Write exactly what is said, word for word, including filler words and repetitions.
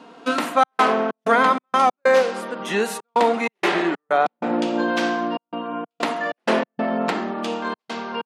to fight around my waist, but just don't get it right.